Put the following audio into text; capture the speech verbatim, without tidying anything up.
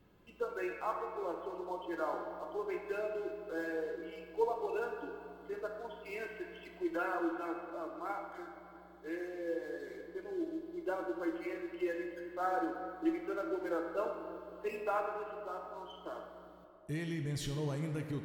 e também a população, no modo geral, aproveitando é, e colaborando, tendo a consciência de se cuidar, usar as máscaras, é, tendo o cuidado com a higiene que é necessário, evitando a aglomeração, tem dado resultado no nosso estado. Ele mencionou ainda que o